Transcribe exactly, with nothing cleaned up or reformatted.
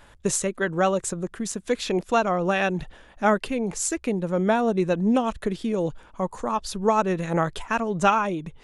The sacred relics of the crucifixion fled our land. Our king sickened of a malady that naught could heal. Our crops rotted and our cattle died.